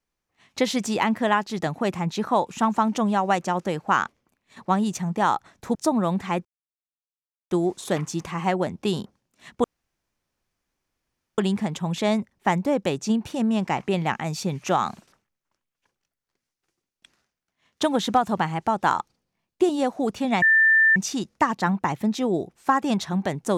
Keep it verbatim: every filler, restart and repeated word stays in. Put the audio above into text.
这是继安克拉治等会谈之后，双方重要外交对话。王毅强调，图纵容台独，损及台海稳定。布林肯重申，反对北京片面改变两岸现状。中国时报头版还报道，电业户天然气大涨百分之五，发电成本骤